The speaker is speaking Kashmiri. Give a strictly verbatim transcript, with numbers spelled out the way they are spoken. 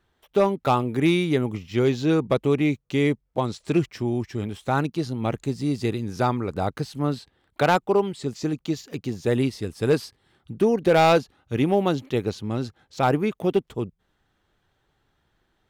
تٗتنگانگری، ییٚمیُک جٲیزٕ بطور کے پنژتٔرہ چھُ، چھُ ہندوستان کِس مرکزی زیر انتظام لداخس منٛز قراقرم سلسلہٕ کِس أکِس ذیلی سلسلس، دوٗر دراز ریمو منزٹیگس منٛز ساروِی کھۄتہٕ تھوٚد